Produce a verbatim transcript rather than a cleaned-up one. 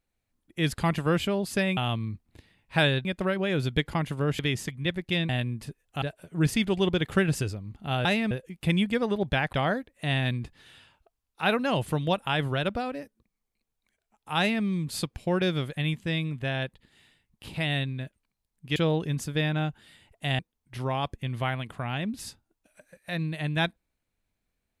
is controversial, saying um, had it the right way. It was a bit controversial, a significant, and uh, received a little bit of criticism. Uh, I am. Can you give a little back art? And I don't know, from what I've read about it, I am supportive of anything that can get in Savannah and drop in violent crimes, and and that